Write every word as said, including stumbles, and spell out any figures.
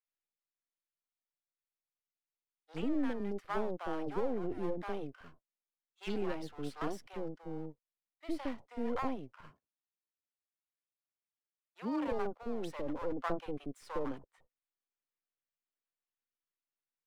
Linnan nyt valtaa jouluyön taika. Hiljaisuus laskeutuu, pysähtyy aika. Juurella kuusen on paketut somat.